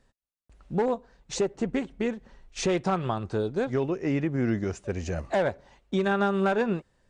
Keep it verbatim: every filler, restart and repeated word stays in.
Bu işte tipik bir şeytan mantığıdır. Yolu eğri büğrü göstereceğim. Evet. İnananların